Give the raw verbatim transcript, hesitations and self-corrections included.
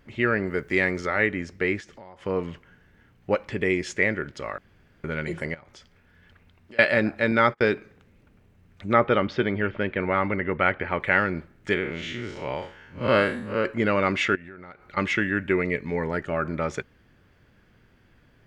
hearing that the anxiety is based off of what today's standards are than anything else. And and not that not that I'm sitting here thinking, wow, I'm going to go back to how Karen did it. Uh, uh, you know, and I'm sure you're not. I'm sure you're doing it more like Arden does it.